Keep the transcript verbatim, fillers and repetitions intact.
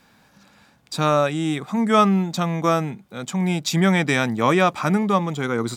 자, 이 황교안 장관 총리 지명에 대한 여야 반응도 한번 저희가 여기서